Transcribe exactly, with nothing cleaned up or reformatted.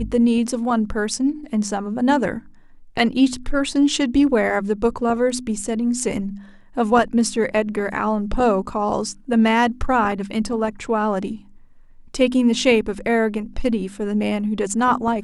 meet the needs of one person and some of another, and each person should beware of the book lover's besetting sin, of what Mister Edgar Allan Poe calls the mad pride of intellectuality, taking the shape of arrogant pity for the man who does not like